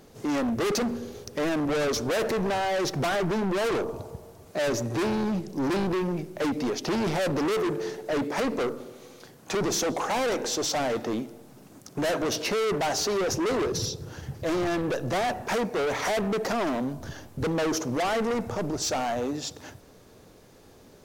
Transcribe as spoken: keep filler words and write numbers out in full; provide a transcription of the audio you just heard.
in Britain and was recognized by the world as the leading atheist. He had delivered a paper to the Socratic Society that was chaired by C S Lewis, and that paper had become the most widely publicized